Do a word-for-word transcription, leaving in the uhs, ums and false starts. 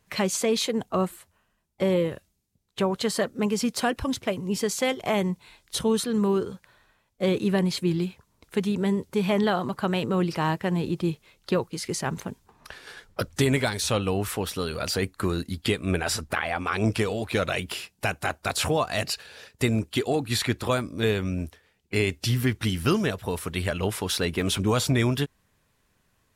causation of øh, Georgia. Så man kan sige, at tolv-punktsplanen i sig selv er en trussel mod øh, Ivanishvili, fordi man, det handler om at komme af med oligarkerne i det georgiske samfund. Og denne gang så er lovforslaget jo altså ikke gået igennem, men altså der er mange georgier, der ikke der, der, der tror, at den georgiske drøm, øh, øh, de vil blive ved med at prøve at få det her lovforslag igennem, som du også nævnte.